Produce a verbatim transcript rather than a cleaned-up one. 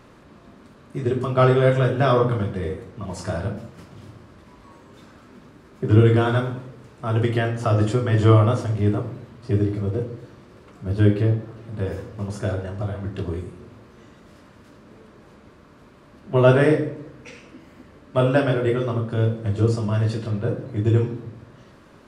ഇതിൽ പങ്കാളികളായിട്ടുള്ള എല്ലാവർക്കും എൻ്റെ നമസ്കാരം. ഇതിലൊരു ഗാനം ആലപിക്കാൻ സാധിച്ചു. മെജോ ആണ് സംഗീതം ചെയ്തിരിക്കുന്നത്. മെജോയ്ക്ക് എൻ്റെ നമസ്കാരം ഞാൻ പറയാൻ വിട്ടുപോയി. വളരെ നല്ല മെലഡികൾ നമുക്ക് മെജോ സമ്മാനിച്ചിട്ടുണ്ട്. ഇതിലും